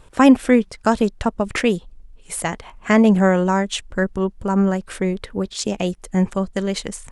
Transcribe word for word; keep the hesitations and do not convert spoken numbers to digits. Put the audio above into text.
"Fine fruit, got it top of tree," he said, handing her a large purple plum-like fruit which she ate and thought delicious.